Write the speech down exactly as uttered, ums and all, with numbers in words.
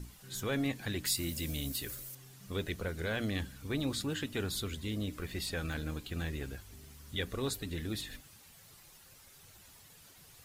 С вами Алексей Дементьев. В этой программе вы не услышите рассуждений профессионального киноведа. Я просто делюсь